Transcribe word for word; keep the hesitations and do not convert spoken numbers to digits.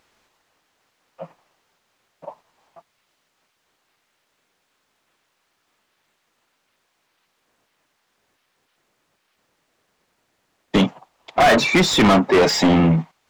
Sim. Ah, é difícil se manter assim